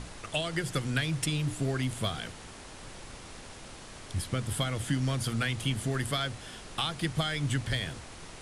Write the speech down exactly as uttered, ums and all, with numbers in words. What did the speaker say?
August of nineteen forty-five. He spent the final few months of nineteen forty-five occupying Japan.